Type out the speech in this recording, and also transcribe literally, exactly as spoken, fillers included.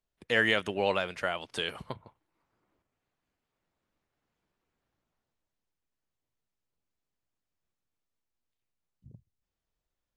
area of the world I haven't traveled to.